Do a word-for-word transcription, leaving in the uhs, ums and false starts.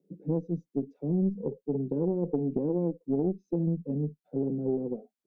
It passes the towns of Bundawa, Bengawa, Gravesend and Palomalava.